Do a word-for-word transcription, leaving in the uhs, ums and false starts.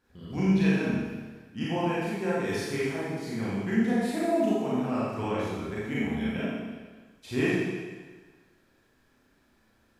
음. 문제는 이번에 특이하게 에스케이 하이텍스 경우 굉장히 새로운 조건이 하나 들어가 있었는데 그게 뭐냐면 제